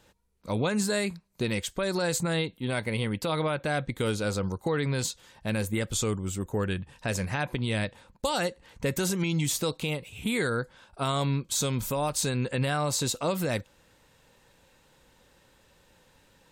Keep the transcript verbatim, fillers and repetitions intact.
a Wednesday. The Knicks played last night. You're not going to hear me talk about that because as I'm recording this and as the episode was recorded, hasn't happened yet. But that doesn't mean you still can't hear um, some thoughts and analysis of that.